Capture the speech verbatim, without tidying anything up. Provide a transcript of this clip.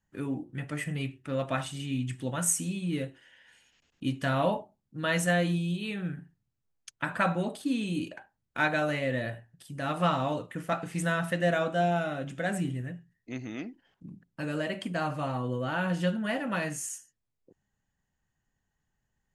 eu me apaixonei pela parte de diplomacia e tal, mas aí acabou que a galera que dava aula, que eu, fa- eu fiz na Federal da, de Brasília, né? Uhum. A galera que dava aula lá já não era mais